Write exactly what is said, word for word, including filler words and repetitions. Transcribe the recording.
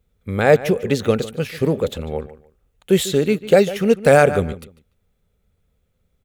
Match چُھ أڈِس گٲنٹس منٛز شروع گژھن وول۔ تُہۍ سٲری کیٛازِ چھِو نہٕ تیار گٔمٕتۍ؟